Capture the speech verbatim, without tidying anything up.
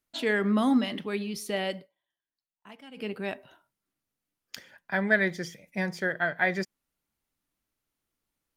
your moment where you said, "I gotta get a grip"? I'm gonna just answer I I just